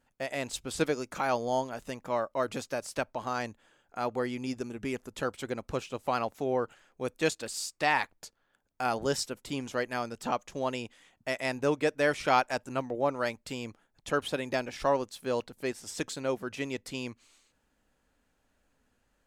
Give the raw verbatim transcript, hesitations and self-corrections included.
and specifically Kyle Long, I think are are just that step behind uh, where you need them to be if the Terps are going to push the Final Four with just a stacked uh, list of teams right now in the top twenty, and they'll get their shot at the number one ranked team. The Terps heading down to Charlottesville to face the six and oh Virginia team.